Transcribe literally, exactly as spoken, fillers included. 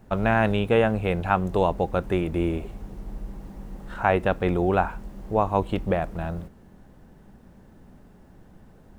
ตอนหน้านี้ก็ยังเห็นทำตัวปกติดีใครจะไปรู้ล่ะว่าเขาคิดแบบนั้น